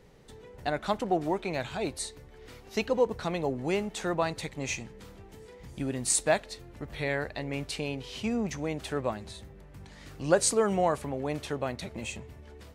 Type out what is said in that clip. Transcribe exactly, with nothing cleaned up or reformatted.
and are comfortable working at heights, think about becoming a wind turbine technician. You would inspect, repair, and maintain huge wind turbines. Let's learn more from a wind turbine technician.